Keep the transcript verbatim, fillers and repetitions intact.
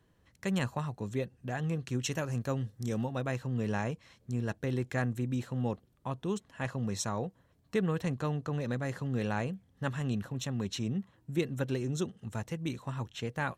Các nhà khoa học của viện đã nghiên cứu chế tạo thành công nhiều mẫu máy bay không người lái như là Pelican V B không một, Ortus hai không một sáu. Tiếp nối thành công công nghệ máy bay không người lái, năm hai không một chín, Viện Vật lý ứng dụng và Thiết bị khoa học chế tạo